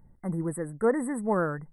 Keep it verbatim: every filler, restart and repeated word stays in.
and he was as good as his word.